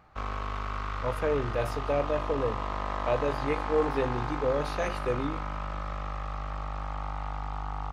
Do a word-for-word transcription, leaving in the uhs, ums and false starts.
آفرین، دست درد نکنه. بعد از یک عمر زندگی به من شک داری؟